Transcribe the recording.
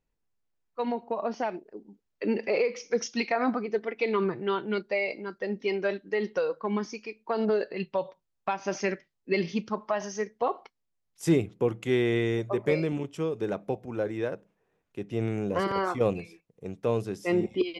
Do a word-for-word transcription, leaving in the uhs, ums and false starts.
Como, cu- o sea, n- ex- explícame un poquito porque no, me, no, no te, no te entiendo del, del todo. ¿Cómo así que cuando el pop pasa a ser, del hip hop pasa a ser pop? Sí, porque Ok. depende mucho de la popularidad que tienen las Ah, ok. canciones. Entonces, Te si,